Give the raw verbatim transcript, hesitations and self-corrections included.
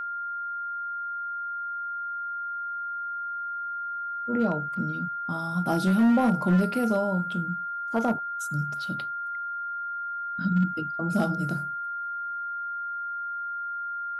코리아 오픈이요? 아, 나중에 한번 검색해서 좀 찾아보겠습니다, 저도. 네, 감사합니다.